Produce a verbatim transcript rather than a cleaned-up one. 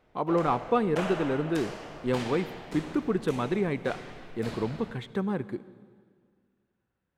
அவளோட அப்பா இறந்ததுல இருந்து என் ஒய்ஃப் பித்து பிடிச்ச மாதிரி ஆயிட்டா. எனக்கு ரொம்ப கஷ்டமா இருக்கு.